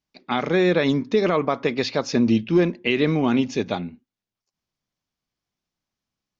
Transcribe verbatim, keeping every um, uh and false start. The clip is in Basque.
Harrera integral batek eskatzen dituen eremu anitzetan.